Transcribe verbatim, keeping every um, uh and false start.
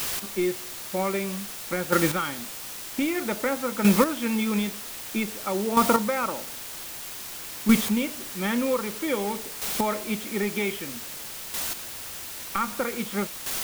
is falling pressure design. Here the pressure conversion unit is a water barrel which needs manual refills for each irrigation. After each